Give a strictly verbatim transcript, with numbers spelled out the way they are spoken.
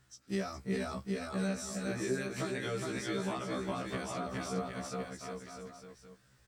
Yeah, yeah, yeah. And that's, and that's, and that kind of goes into a lot of our podcasts.